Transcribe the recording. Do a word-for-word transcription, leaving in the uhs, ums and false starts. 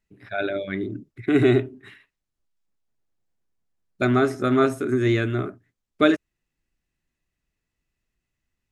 Halloween. Están más, están más sencillas, ¿no? ¿Cuál